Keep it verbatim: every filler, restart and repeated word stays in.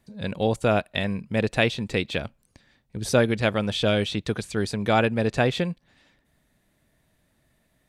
an author and meditation teacher. It was so good to have her on the show. She took us through some guided meditation.